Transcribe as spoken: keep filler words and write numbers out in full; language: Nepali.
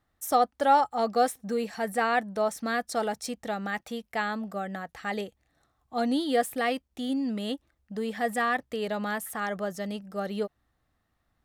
सत्र अगस्ट दुई हजार दसमा चलचित्रमाथि काम गर्न थाले अनि यसलाई तिन मे दुई हजार तेह्रमा सार्वजनिक गरियो।